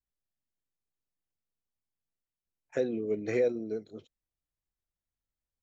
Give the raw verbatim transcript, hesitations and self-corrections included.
حلو اللي هي ال-